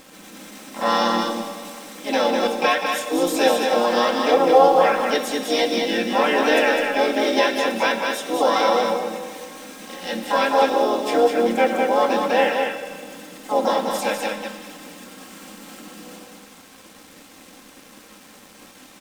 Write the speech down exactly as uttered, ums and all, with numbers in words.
Um, you know, with back to school sales going on, go to Walmart, get some candy, dude. While you're there, go to the actual back to school aisle and find what little children you've ever wanted there. Hold on a second.